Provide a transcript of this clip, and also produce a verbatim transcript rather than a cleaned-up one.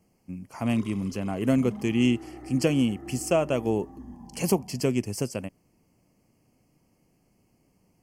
감행비 문제나 이런 것들이 굉장히 비싸다고 계속 지적이 됐었잖아요.